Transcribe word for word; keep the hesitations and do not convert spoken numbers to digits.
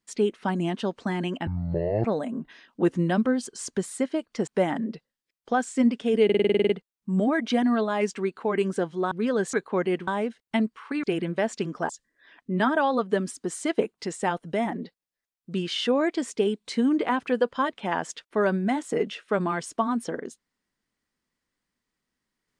estate financial planning and modeling with numbers specific to spend, plus syndicated, more generalized recordings of live real estate recorded live and pre-estate investing class, not all of them specific to South Bend. Be sure to stay tuned after the podcast for a message from our sponsors.